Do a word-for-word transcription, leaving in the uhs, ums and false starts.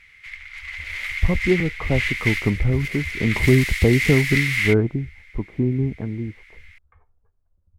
Popular classical composers include Beethoven, Verdi, Puccini and Liszt.